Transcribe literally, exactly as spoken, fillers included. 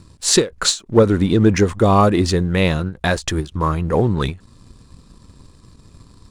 six. Whether the image of God is in man as to his mind only.